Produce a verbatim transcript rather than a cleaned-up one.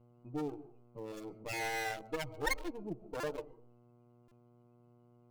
do, é, da derrota do Vitória